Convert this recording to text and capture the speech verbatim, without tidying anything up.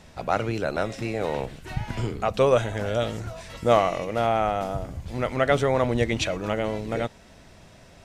¿A Barbie, la Nancy o...? A todas en general. No, una, una, una canción con una muñeca hinchable, una, una canción...